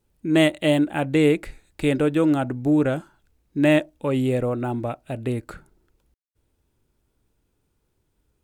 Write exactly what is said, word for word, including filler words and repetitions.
ne en adek kendo jong'ad bura ne oyiero namba adek.